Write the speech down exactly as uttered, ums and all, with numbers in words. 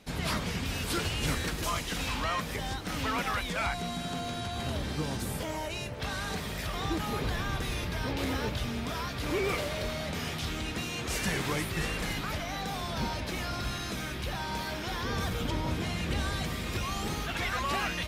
Find your surroundings. We're under attack. Stay right there. Enemy reloading.